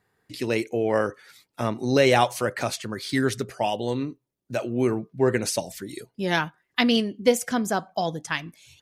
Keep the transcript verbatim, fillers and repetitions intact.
articulate or um, lay out for a customer, here's the problem that we're we're going to solve for you. Yeah. I mean, this comes up all the time.